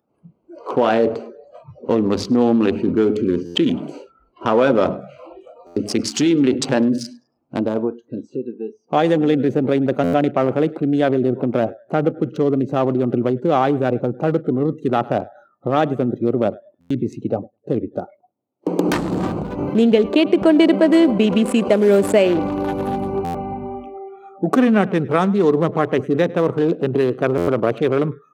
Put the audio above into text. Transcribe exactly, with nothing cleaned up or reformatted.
quiet, almost normal if you go to the street. However, it's extremely tense, and I would consider this. ஆயுதங்களின்றி சென்ற இந்த கண்காணிப்பாளர்களை கிரிமியாவில் இருக்கின்ற தடுப்பு சோதனை சாவடி ஒன்றில் வைத்து ஆயுதாரிகள் தடுத்து நிறுத்தியதாக ராஜதந்திரி ஒருவர் பிபிசியிடம் தெரிவித்தார். நீங்கள் கேட்டுக்கொண்டிருப்பது பிபிசி தமிழோசை. உக்ரைன் நாட்டின் பிராந்திய ஒருமைப்பாட்டை சிதைத்தவர்கள் என்று கருதப்படும் ரஷ்யர்களும்